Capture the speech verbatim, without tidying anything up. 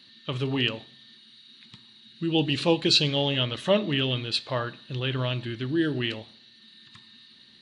of the wheel. We will be focusing only on the front wheel in this part and later on do the rear wheel.